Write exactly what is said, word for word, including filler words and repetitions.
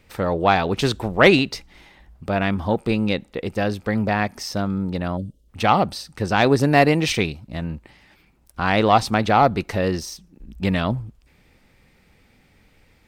for a while, which is great. But I'm hoping it, it does bring back some, you know, jobs, because I was in that industry and I lost my job because, you know,